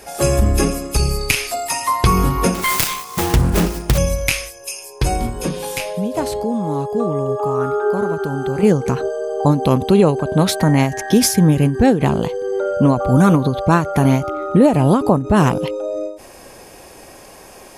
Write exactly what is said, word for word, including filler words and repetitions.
Mitäs kummaa kuuluukaan, korvatunturilta on tonttujoukot nostaneet Kissimirin pöydälle, nuo punanutut päättäneet lyödä lakon päälle.